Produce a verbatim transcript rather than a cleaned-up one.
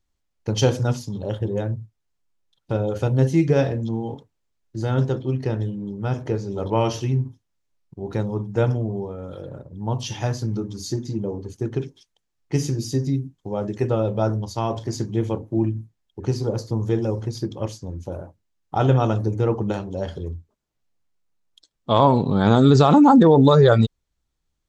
كان شايف نفسه من الآخر يعني. ف- فالنتيجة إنه زي ما أنت بتقول كان المركز ال أربعة وعشرين، وكان قدامه آه، ماتش حاسم ضد السيتي لو تفتكر. كسب السيتي، وبعد كده بعد ما صعد كسب ليفربول، وكسب استون فيلا، وكسب ارسنال. فعلم على انجلترا كلها من الاخر يعني. اه يعني انا اللي زعلان عليه والله يعني.